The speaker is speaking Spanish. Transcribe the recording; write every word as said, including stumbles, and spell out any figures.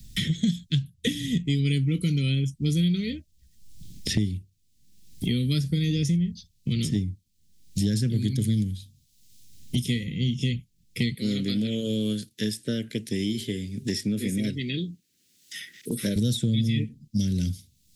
Y por ejemplo, cuando vas, ¿vos tenés novia? Sí. ¿Y vos vas con ella a cine o no? Sí. Ya hace poquito fuimos. ¿Y qué? ¿Y qué? ¿Qué Nos vimos esta que te dije, Destino Final. ¿Destino Final? La verdad estuvo muy mala.